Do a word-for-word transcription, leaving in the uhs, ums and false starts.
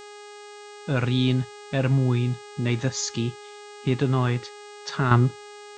Yr un er mwyn neu ddysgu, hyd yn oed tan